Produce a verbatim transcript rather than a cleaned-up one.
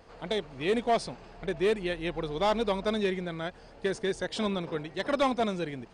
అంటే దేనికోసం అంటే దేని ఇప్పుడు ఉదాహరణ దొంగతనం జరిగిందన్న కేసు కేసు సెక్షన్ ఉందనుకోండి, ఎక్కడ దొంగతనం జరిగింది,